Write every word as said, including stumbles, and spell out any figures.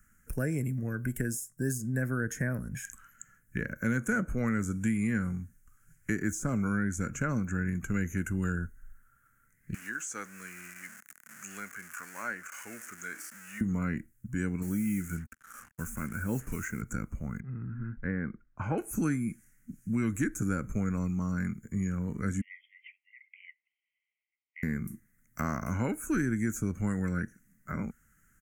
play anymore because there's never a challenge. Yeah, and at that point, as a D M, it, it's time to raise that challenge rating to make it to where you're suddenly limping for life, hoping that you might be able to leave and or find a health potion at that point. Mm-hmm. And hopefully we'll get to that point on mine, you know, as you and uh, hopefully it'll get to the point where like I don't